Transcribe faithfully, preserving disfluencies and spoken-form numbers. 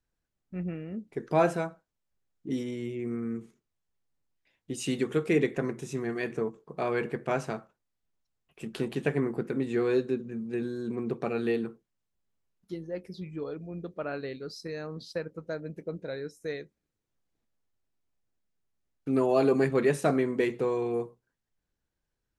Ujú. qué pasa. Y, mm, y sí, yo creo que directamente sí me meto a ver qué pasa. Que quién quita que me encuentre mi yo de- de- de- del mundo paralelo. Quién sabe que su yo del mundo paralelo sea un ser totalmente contrario a usted. No, a lo mejor ya hasta me invento